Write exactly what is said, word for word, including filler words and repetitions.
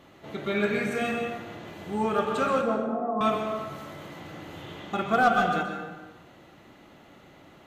Capillaries हैं वो rupture हो जाते हैं और परपरा बन जाता है।